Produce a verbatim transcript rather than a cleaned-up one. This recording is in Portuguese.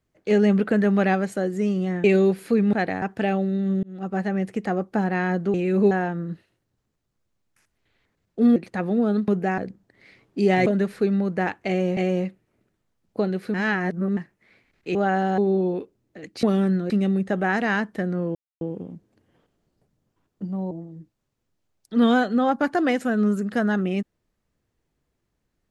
Eu lembro quando eu morava sozinha, eu fui parar para um apartamento que estava parado. Eu, ah, um, ele tava um ano mudado. E aí, quando eu fui mudar, é, é, quando eu fui mudar, no- eu, ah, o- tinha um ano, tinha muita barata no, no, no, no apartamento, né, nos encanamentos.